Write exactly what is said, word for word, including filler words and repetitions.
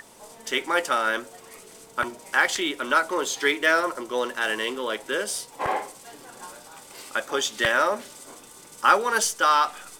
take my time. I'm actually, I'm not going straight down, I'm going at an angle like this. I push down. I want to stop